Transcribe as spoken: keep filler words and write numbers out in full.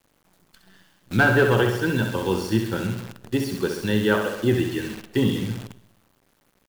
Ma d iḍrisen ɣezzifen d iseggasen aya ideg n tin.